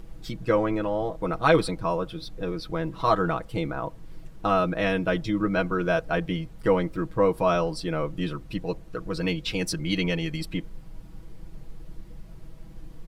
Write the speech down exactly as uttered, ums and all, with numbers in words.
keep going and all. When I was in college, it was, it was when Hot or Not came out. Um, and I do remember that I'd be going through profiles, you know, these are people, there wasn't any chance of meeting any of these people